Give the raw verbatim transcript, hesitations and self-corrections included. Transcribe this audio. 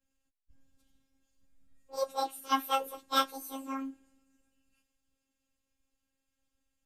Битва экстрасенсов, пятый сезон.